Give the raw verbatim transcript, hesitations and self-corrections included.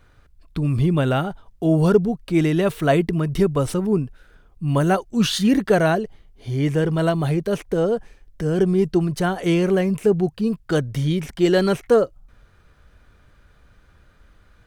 तुम्ही मला ओव्हरबुक केलेल्या फ्लाइटमध्ये बसवून मला उशीर कराल हे जर मला माहीत असतं तर मी तुमच्या एअरलाइनचं बुकिंग कधीच केलं नसतं.